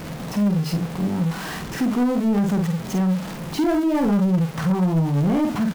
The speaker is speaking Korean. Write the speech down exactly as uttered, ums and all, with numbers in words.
들으시고 두 곡 이어서 듣죠. 주영미의 러브레터, 네,